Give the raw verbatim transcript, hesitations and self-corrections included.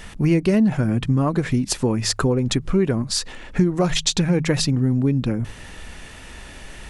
We again heard Marguerite's voice calling to Prudence, who rushed to her dressing-room window.